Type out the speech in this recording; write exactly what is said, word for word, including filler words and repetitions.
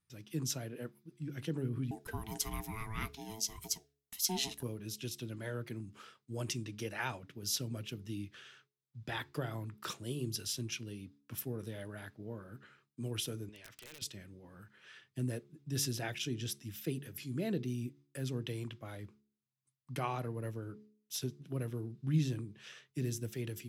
like inside. I can't remember who you quote. It's whatever Iraqi is. It's a position quote. Is just an American wanting to get out was so much of the background claims essentially before the Iraq War, more so than the Afghanistan War, and that this is actually just the fate of humanity as ordained by God or whatever, whatever reason it is the fate of humanity.